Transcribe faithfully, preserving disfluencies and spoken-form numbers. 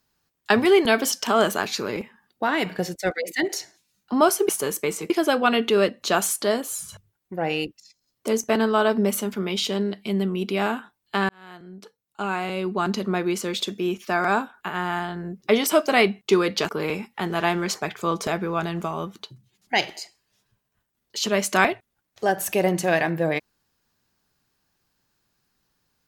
I'm really nervous to tell this, actually. Why? Because it's so recent? Mostly justice, basically, because I want to do it justice. Right. There's been a lot of misinformation in the media, and I wanted my research to be thorough, and I just hope that I do it justly and that I'm respectful to everyone involved. Right. Should I start? Let's get into it. I'm very